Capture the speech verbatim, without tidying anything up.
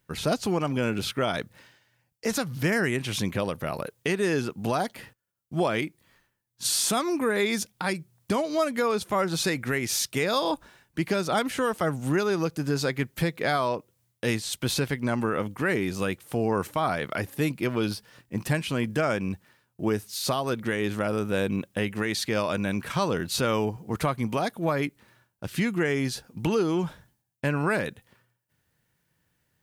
So that's the one I'm going to describe. It's a very interesting color palette. It is black, white, some grays. I don't want to go as far as to say grayscale, because I'm sure if I really looked at this, I could pick out a specific number of grays, like four or five. I think it was intentionally done with solid grays rather than a grayscale and then colored. So we're talking black, white, a few grays, blue, and red.